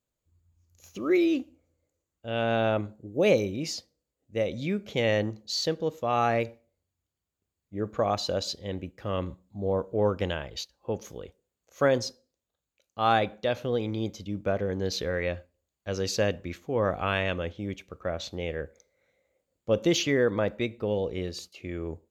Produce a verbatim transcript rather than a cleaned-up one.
three um, ways that you can simplify your process and become more organized, hopefully. Friends, I definitely need to do better in this area. As I said before, I am a huge procrastinator. But this year, my big goal is to